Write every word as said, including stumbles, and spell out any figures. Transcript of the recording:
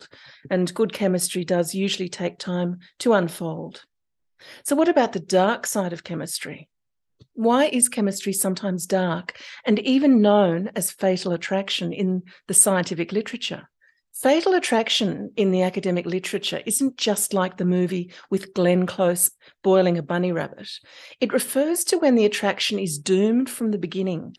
and good chemistry does usually take time to unfold. So what about the dark side of chemistry? Why is chemistry sometimes dark and even known as fatal attraction in the scientific literature? Fatal attraction in the academic literature isn't just like the movie with Glenn Close boiling a bunny rabbit. It refers to when the attraction is doomed from the beginning